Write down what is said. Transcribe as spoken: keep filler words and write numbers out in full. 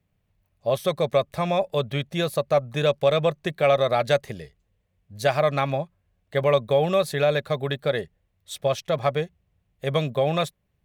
ଅଶୋକ ପ୍ରଥମ ଓ ଦ୍ୱିତୀୟ ଶତାବ୍ଦୀର ପରବର୍ତ୍ତୀ କାଳର ରାଜା ଥିଲେ, ଯାହାର ନାମ କେବଳ ଗୌଣ ଶିଳାଲେଖଗୁଡ଼ିକରେ ସ୍ପଷ୍ଟ ଭାବେ ଏବଂ ଗୌଣ